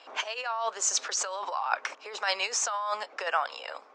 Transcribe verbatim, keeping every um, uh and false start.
Hey y'all, this is Priscilla Vlog. Here's my new song, Good on You.